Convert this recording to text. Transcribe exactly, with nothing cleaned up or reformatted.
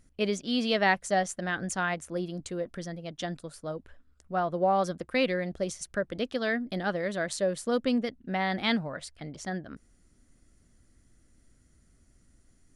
It is easy of access, the mountainsides leading to it presenting a gentle slope, while the walls of the crater, in places perpendicular, in others, are so sloping that man and horse can descend them.